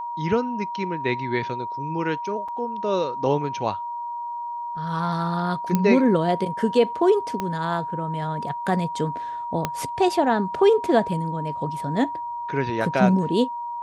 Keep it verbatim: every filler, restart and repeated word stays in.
이런 느낌을 내기 위해서는 국물을 조금 더 넣으면 좋아. 아, 근데 국물을 넣어야 돼. 그게 포인트구나. 그러면 약간의 좀, 어, 스페셜한 포인트가 되는 거네, 거기서는. 그러지. 그 약간 국물이.